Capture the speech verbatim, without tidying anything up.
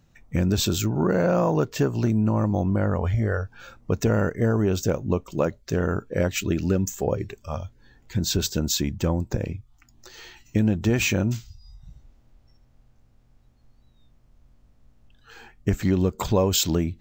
And this is relatively normal marrow here, but there are areas that look like they're actually lymphoid uh, consistency, don't they? In addition, if you look closely,